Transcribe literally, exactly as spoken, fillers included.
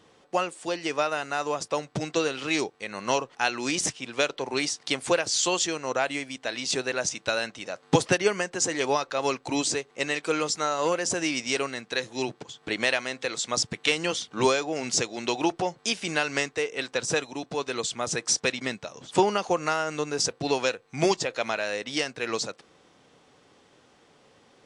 cual fue llevada a nado hasta un punto del río en honor a Luis Gilberto Ruiz, quien fuera socio honorario y vitalicio de la citada entidad. Posteriormente se llevó a cabo el cruce, en el que los nadadores se dividieron en tres grupos, primeramente los más pequeños, luego un segundo grupo y finalmente el tercer grupo de los más experimentados. Fue una jornada en donde se pudo ver mucha camaradería entre los atletas.